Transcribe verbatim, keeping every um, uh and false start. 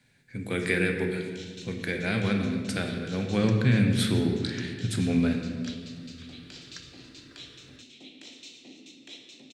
En cualquier época, porque era, bueno, o sea, era un juego que en su, en su momento